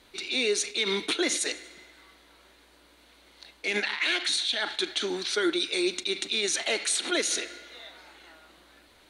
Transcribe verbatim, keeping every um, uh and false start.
It is implicit. In Acts chapter two, thirty-eight, it is explicit.